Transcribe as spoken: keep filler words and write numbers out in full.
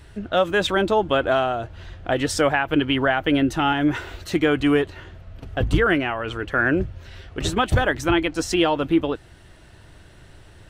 of this rental, but uh, I just so happened to be wrapping in time to go do it a during hours return, which is much better because then I get to see all the people